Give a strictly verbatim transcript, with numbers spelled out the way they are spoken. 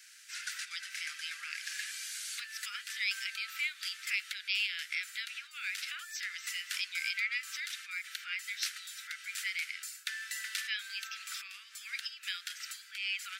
before the family arrives. When sponsoring a new family, type Todea M W R Child Services in your internet search bar to find their school's representative. Families can call or email the school liaison